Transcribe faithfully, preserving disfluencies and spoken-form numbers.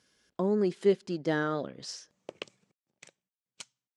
Only fifty dollars.